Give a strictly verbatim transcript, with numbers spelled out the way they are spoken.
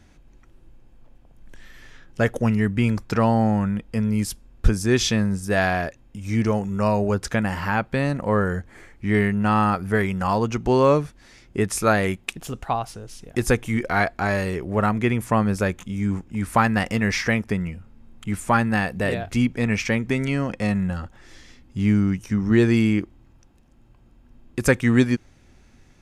like when you're being thrown in these positions that you don't know what's going to happen or you're not very knowledgeable of, it's like it's the process. Yeah. It's like you I I what I'm getting from is like you you find that inner strength in you. You find that that yeah. deep inner strength in you, and uh, you you really it's like you really